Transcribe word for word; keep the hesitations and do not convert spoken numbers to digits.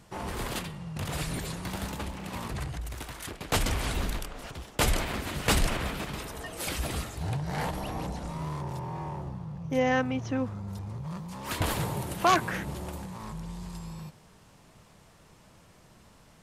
Yeah, me too. Fuck!